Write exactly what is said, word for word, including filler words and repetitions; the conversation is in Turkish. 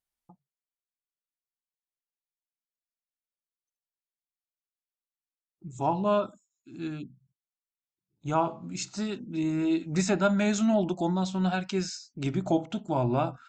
Valla e, ya işte e, liseden mezun olduk. Ondan sonra herkes gibi koptuk valla.